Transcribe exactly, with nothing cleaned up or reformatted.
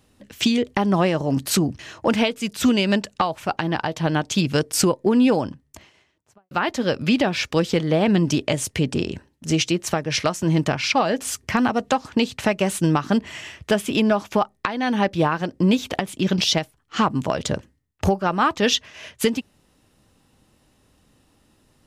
viel Erneuerung zu und hält sie zunehmend auch für eine Alternative zur Union. Zwei weitere Widersprüche lähmen die S P D. Sie steht zwar geschlossen hinter Scholz, kann aber doch nicht vergessen machen, dass sie ihn noch vor eineinhalb Jahren nicht als ihren Chef haben wollte. Programmatisch sind die